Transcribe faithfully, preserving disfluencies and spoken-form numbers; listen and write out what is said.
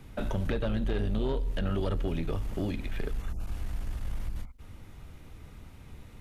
completamente desnudo en un lugar público. Uy, qué feo.